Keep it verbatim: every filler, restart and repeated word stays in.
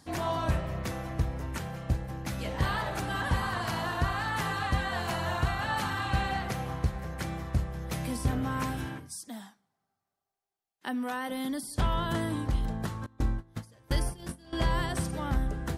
I'm writing a song.